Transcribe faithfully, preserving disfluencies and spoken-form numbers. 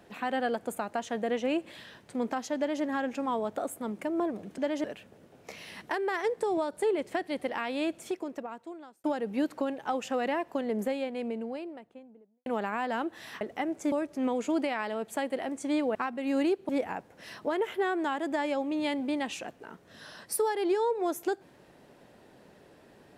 الحرارة ل تسعة عشر درجة، ثمانية عشر درجة نهار الجمعة وطقسنا مكمل ممتاز درجة. أما أنتم وطيلة فترة الأعياد فيكم تبعتوا لنا صور بيوتكم أو شوارعكم المزينة من وين ما كان بلبنان والعالم. الام تي في موجودة على ويب سايت الام تي في وعبر يوريب في اب، ونحن بنعرضها يوميا بنشرتنا. صور اليوم وصلت